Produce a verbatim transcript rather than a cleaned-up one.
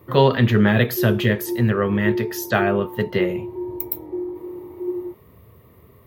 and dramatic subjects in the Romantic style of the day.